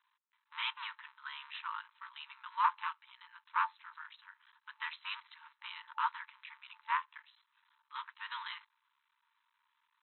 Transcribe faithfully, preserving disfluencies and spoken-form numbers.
Maybe you could blame Sean for leaving the lockout pin in the thrust reverser, but there seems to have been other contributing factors. Look through the list.